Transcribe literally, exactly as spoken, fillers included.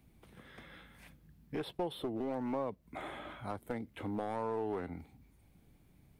It's supposed to warm up, I think, tomorrow and